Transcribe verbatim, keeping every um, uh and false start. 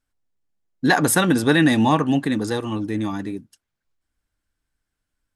لا بس انا بالنسبه لي نيمار ممكن يبقى زي رونالدينيو عادي جدا.